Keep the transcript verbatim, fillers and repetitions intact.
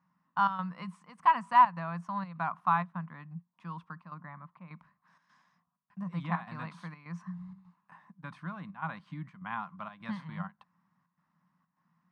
Um, it's it's kind of sad though. It's only about five hundred joules per kilogram of CAPE that they yeah, calculate for these. That's really not a huge amount, but I guess Mm-mm. we aren't